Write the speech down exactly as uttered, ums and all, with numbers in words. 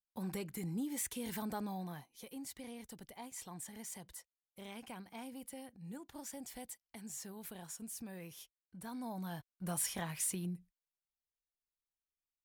Ontdek de nieuwe skyr van Danone, geïnspireerd op het IJslandse recept. Rijk aan eiwitten, nul procent vet en zo verrassend smeuig. Danone, dat is graag zien.